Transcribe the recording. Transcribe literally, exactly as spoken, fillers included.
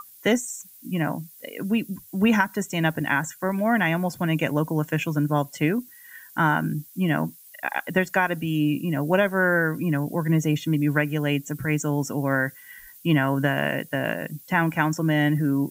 this, you know, we we have to stand up and ask for more. And I almost want to get local officials involved too. Um, you know, there's got to be, you know, whatever, you know, organization maybe regulates appraisals, or, you know, the the town councilman who